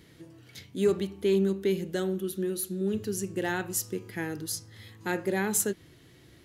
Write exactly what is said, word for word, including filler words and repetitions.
e obtei-me o perdão dos meus muitos e graves pecados, a graça